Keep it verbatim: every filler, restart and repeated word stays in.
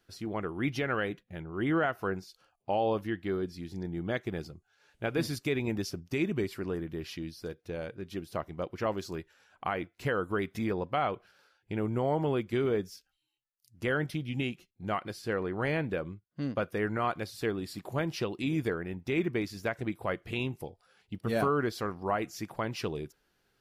So you want to regenerate and re-reference all of your G U I Ds using the new mechanism. Now, this is getting into some database-related issues that uh, that Jim's talking about, which obviously I care a great deal about. You know, normally G U I Ds, guaranteed unique, not necessarily random, hmm. but they're not necessarily sequential either. And in databases, that can be quite painful. You prefer yeah. to sort of write sequentially.